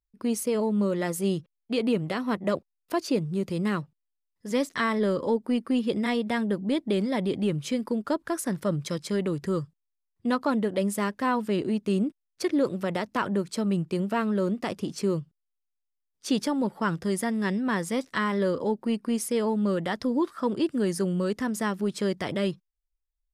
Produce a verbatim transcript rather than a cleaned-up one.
quy com là gì, địa điểm đã hoạt động, phát triển như thế nào. zaloqq hiện nay đang được biết đến là địa điểm chuyên cung cấp các sản phẩm trò chơi đổi thưởng. Nó còn được đánh giá cao về uy tín, chất lượng và đã tạo được cho mình tiếng vang lớn tại thị trường. Chỉ trong một khoảng thời gian ngắn mà zaloqq com đã thu hút không ít người dùng mới tham gia vui chơi tại đây.